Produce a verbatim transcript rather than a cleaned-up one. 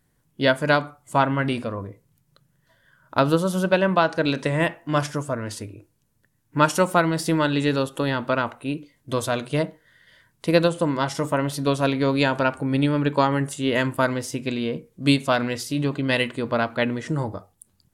या फिर आप फार्मा डी करोगे। अब दोस्तों सबसे पहले हम बात कर लेते हैं मास्टर ऑफ फार्मेसी की। मास्टर ऑफ फार्मेसी मान लीजिए दोस्तों यहाँ पर आपकी दो साल की है, ठीक है दोस्तों। मास्टर ऑफ फार्मेसी दो साल की होगी। यहाँ पर आपको मिनिमम रिक्वायरमेंट चाहिए एम फार्मेसी के लिए, बी फार्मेसी जो कि मेरिट के ऊपर आपका एडमिशन होगा।